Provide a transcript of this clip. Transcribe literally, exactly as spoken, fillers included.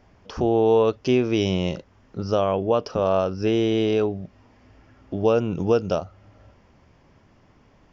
to giving the what they want.